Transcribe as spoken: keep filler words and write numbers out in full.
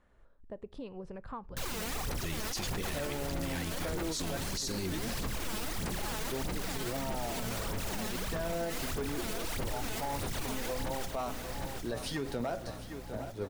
that the king was an accomplice. Donc en américain, qui est connu en France premièrement par La Fille Automate, The